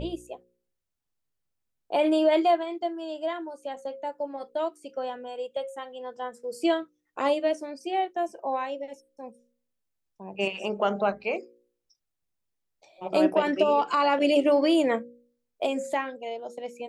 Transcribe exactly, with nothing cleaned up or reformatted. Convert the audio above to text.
justicia. El nivel de veinte miligramos se acepta como tóxico y amerita exsanguinotransfusión. ¿A y B son ciertas o A y B son falsas? Eh, ¿En cuanto a qué? En cuanto a la bilirrubina en sangre de los trescientos